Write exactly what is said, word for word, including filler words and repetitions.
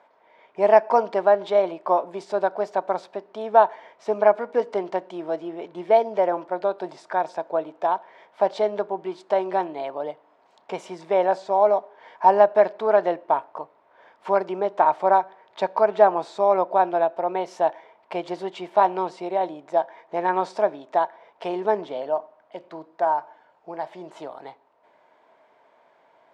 Il racconto evangelico, visto da questa prospettiva, sembra proprio il tentativo di, di vendere un prodotto di scarsa qualità facendo pubblicità ingannevole, che si svela solo all'apertura del pacco. Fuori di metafora, ci accorgiamo solo quando la promessa che Gesù ci fa non si realizza nella nostra vita, che il Vangelo è tutta una finzione.